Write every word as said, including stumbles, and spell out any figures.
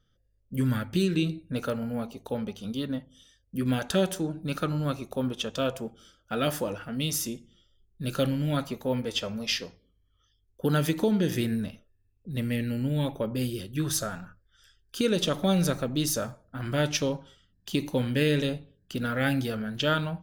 Jumapili nikanunua kikombe kingine, Jumatatu nikanunua kikombe cha tatu, alafu Alhamisi nikanunua kikombe cha mwisho. Kuna vikombe vinne nimenunua kwa bei ya juu sana. Kile cha kwanza kabisa ambacho kiko mbele kina rangi ya manjano